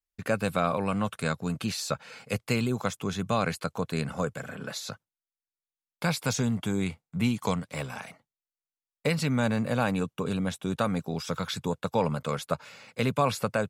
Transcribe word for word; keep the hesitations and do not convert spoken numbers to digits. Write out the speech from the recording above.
Se kätevää olla notkea kuin kissa, ettei liukastuisi baarista kotiin hoiperrellessa. Tästä syntyi Viikon eläin. Ensimmäinen eläinjuttu ilmestyi tammikuussa kaksituhattakolmetoista, eli palsta täytti